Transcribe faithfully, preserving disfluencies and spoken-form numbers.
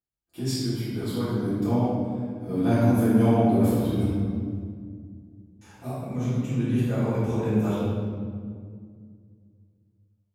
Qu'est-ce que tu perçois comme étant, heu, l'inconvénient de la fortune? Ah, moi j'ai coutume de dire qu'avoir des problèmes d'argent